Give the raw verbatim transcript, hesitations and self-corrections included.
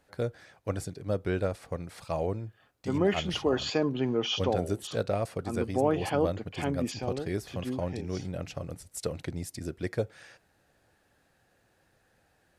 und es sind immer Bilder von Frauen, die ihn anschauen. Und dann sitzt er da vor dieser riesengroßen Wand mit diesen ganzen Porträts von Frauen, die nur ihn anschauen, und sitzt da und genießt diese Blicke.